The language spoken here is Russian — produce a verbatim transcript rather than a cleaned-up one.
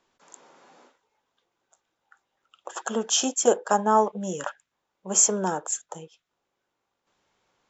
включите канал мир восемнадцатый